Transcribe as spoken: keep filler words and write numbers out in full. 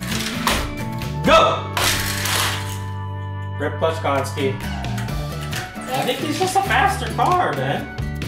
Go! Grip clutch Gonski. I think he's just a faster car, man.